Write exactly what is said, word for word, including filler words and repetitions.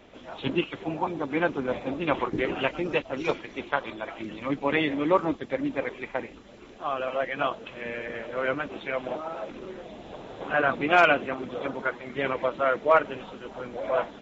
Sentís que fue un buen campeonato de Argentina porque la gente ha salido a festejar en la Argentina. Hoy por ahí el dolor no te permite reflejar eso. No, la verdad que no. Eh, obviamente llegamos a la final, hacía mucho tiempo que Argentina no pasaba el cuarto y nosotros pudimos jugar